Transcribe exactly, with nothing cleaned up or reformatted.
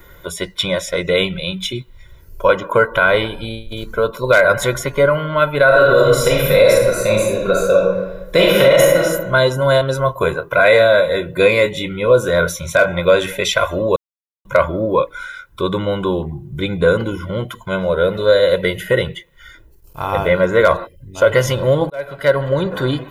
você tinha essa ideia em mente, pode cortar e, e ir para outro lugar. A não ser que você queira uma virada do ano sem festa, sem celebração. Tem festas, mas não é a mesma coisa. Praia ganha de mil a zero, assim, sabe? Negócio de fechar rua, pra rua, todo mundo brindando junto, comemorando, é, é bem diferente. Ah, é bem mais legal. Só que assim, um lugar que eu quero muito ir,